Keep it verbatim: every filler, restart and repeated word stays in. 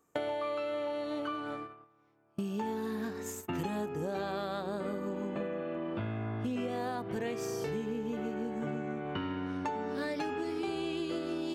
Я страдал, я просил о любви,